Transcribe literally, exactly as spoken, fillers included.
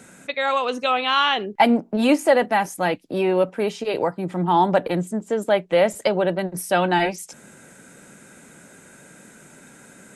figure out what was going on. And you said it best, like you appreciate working from home, but instances like this, it would have been so nice